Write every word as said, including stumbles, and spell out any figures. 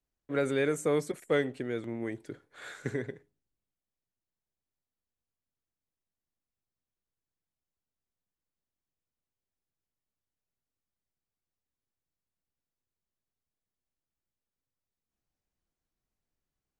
Brasileiro eu só ouço funk mesmo, muito.